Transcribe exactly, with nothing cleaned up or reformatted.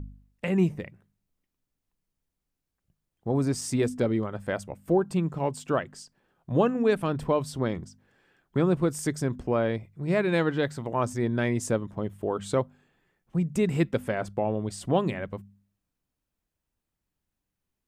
anything. What was this C S W on a fastball? fourteen called strikes. One whiff on twelve swings. We only put six in play. We had an average exit velocity of ninety-seven point four. So we did hit the fastball when we swung at it, but